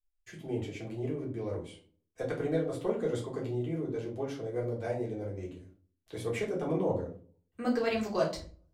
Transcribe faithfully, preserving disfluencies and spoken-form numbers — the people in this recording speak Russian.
чуть меньше, чем генерирует Беларусь. Это примерно столько же, сколько генерирует даже больше, наверное, Дания или Норвегия. То есть вообще-то это много. Мы говорим в год.